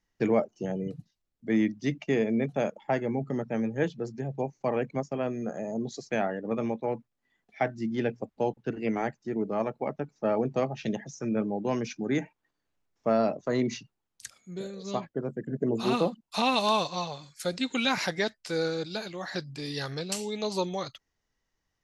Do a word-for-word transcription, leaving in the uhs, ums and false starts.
الوقت يعني. بيديك ان انت حاجه ممكن ما تعملهاش، بس دي هتوفر عليك مثلا آه، نص ساعه، يعني بدل ما تقعد حد يجي لك فتقعد ترغي معاه كتير ويضيع لك وقتك، ف... وانت واقف عشان يحس ان الموضوع مش مريح، ف... فيمشي. بالظبط. صح كده فكرتي اه مظبوطه؟ اه اه اه فدي كلها حاجات، آه، لا الواحد يعملها وينظم وقته.